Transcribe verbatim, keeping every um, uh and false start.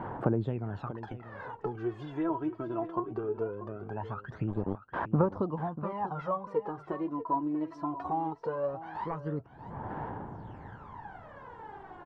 Fallait que j'aille dans la charcuterie. Donc je vivais au rythme de, de, de, de, de la charcuterie. Votre grand-père, Jean, s'est installé donc en mille neuf cent trente, euh, place de l'Hôtel.